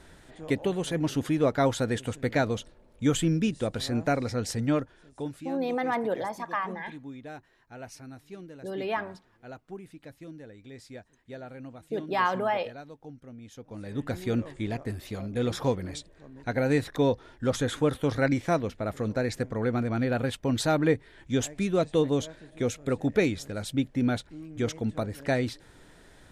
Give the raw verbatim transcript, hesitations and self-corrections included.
que todos hemos sufrido a causa de estos pecados, y os invito a presentarlas al Señor confiando que esto contribuirá a la sanación de las víctimas, a la purificación de la Iglesia y a la renovación de su reiterado compromiso con la educación y la atención de los jóvenes. Agradezco los esfuerzos realizados para afrontar este problema de manera responsable y os pido a todos que os preocupéis de las víctimas y os compadezcáis